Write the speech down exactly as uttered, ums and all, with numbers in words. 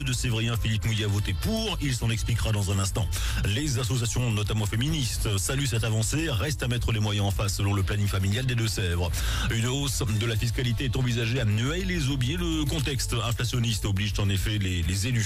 de Sévrien, Philippe Mouillet a voté pour. Il s'en expliquera dans un instant. Les associations, notamment féministes, saluent cette avancée. Reste à mettre les moyens en face selon le planning familial des Deux-Sèvres. Une hausse de la fiscalité est envisagée à Nueil-les-Aubiers. Le contexte inflationniste oblige en effet les, les élus